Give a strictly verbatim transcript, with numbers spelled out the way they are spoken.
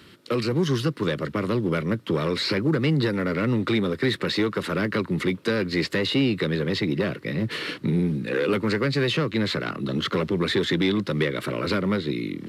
Els abusos de poder per part del govern actual segurament generaran un clima de crispació que farà que el conflicte existeixi i que, a més a més, sigui llarg. Eh? La conseqüència d'això, quina serà? Doncs que la població civil també agafarà les armes i